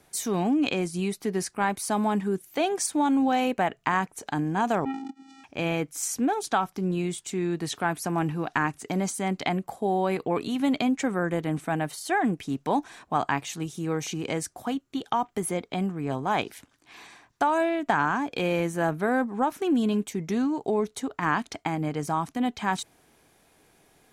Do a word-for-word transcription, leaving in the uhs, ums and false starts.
숭 is used to describe someone who thinks one way but acts another. It's most often used to describe someone who acts innocent and coy or even introverted in front of certain people, while actually he or she is quite the opposite in real life. 떨다 is a verb roughly meaning to do or to act, and it is often attached